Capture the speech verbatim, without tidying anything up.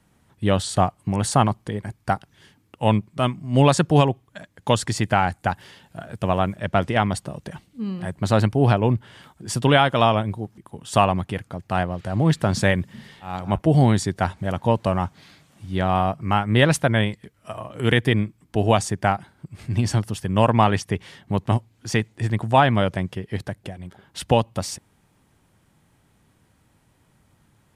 jossa mulle sanottiin, että on, mulla se puhelu koski sitä, että tavallaan epäiltiin M S-tautia. Mm. Että mä sain sen puhelun. Se tuli aika lailla niin kuin salama kirkkaalta taivalta ja muistan sen, kun mä puhuin sitä vielä kotona ja mä mielestäni yritin puhua sitä niin sanotusti normaalisti, mutta sitten sit niin kuin vaimo jotenkin yhtäkkiä niin kuin spottasi.